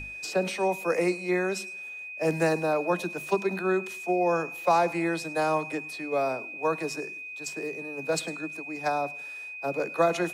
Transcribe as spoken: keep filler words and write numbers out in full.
Central for eight years, and then uh, worked at the Flipping Group for five years, and now get to uh, work as a, just in an investment group that we have. Uh, but graduated